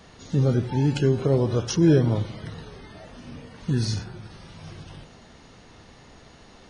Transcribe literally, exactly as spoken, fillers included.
imali prilike upravo da čujemo iz